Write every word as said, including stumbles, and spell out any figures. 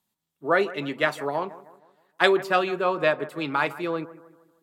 right and you guess wrong. I would tell you, though, that between my feeling